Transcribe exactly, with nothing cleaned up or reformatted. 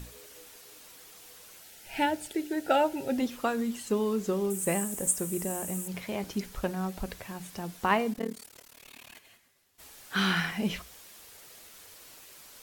Herzlich willkommen und ich freue mich so, so sehr, dass du wieder im Kreativpreneur-Podcast dabei bist. Ich